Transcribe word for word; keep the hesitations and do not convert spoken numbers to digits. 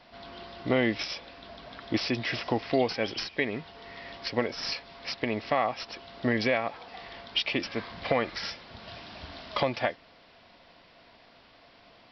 moves with centrifugal force as it's spinning. So when it's spinning fast, it moves out, which keeps the points contact